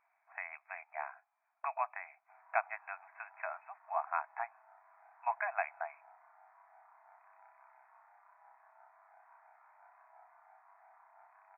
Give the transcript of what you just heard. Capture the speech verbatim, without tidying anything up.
Khi về nhà, cô có thể cảm nhận được sự trợ giúp của Hà Thanh. Một cái lạy này